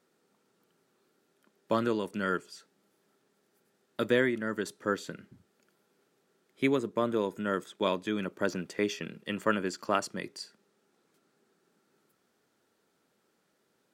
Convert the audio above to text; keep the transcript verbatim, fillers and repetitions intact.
Bundle of nerves. A very nervous person. He was a bundle of nerves while doing a presentation in front of his classmates.